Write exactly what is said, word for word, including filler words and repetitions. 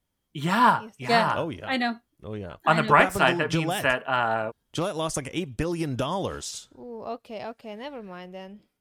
Yeah, yeah. yeah. Oh, yeah. I know. Oh, yeah. On the bright side, that Gillette? means that... Uh... Gillette lost like eight billion dollars. Ooh, okay, okay. Never mind then.